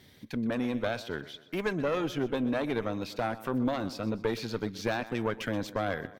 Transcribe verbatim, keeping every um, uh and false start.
to many investors, even those who have been negative on the stock for months on the basis of exactly what transpired.